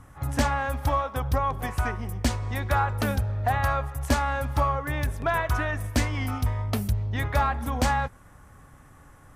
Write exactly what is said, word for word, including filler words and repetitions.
Time for the prophecy. You got to have time for His Majesty. You got to have